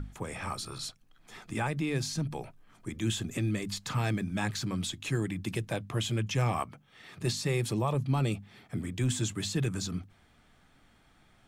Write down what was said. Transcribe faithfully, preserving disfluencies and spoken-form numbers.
halfway houses. The idea is simple. Reduce an inmate's time in maximum security to get that person a job. This saves a lot of money and reduces recidivism.